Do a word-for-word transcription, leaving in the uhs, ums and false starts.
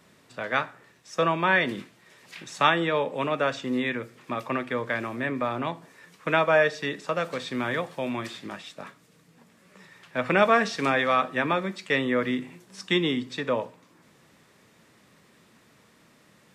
したが、その前に山陽小野田市にいる、まあ、この教会のメンバーの船林貞子姉妹を訪問しました。船林姉妹は山口県より月に一度